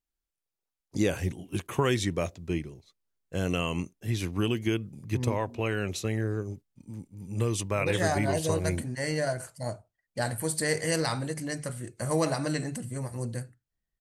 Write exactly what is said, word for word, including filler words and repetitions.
yeah, he's crazy about the Beatles. And um, he's a really good guitar mm. player and singer, knows about every باشا انا Beatles عايز اقول لك song. ان هي اخت- يعني في وسط هي هي اللي عملت لي الانترفيو، هو اللي عمل لي الانترفيو محمود ده.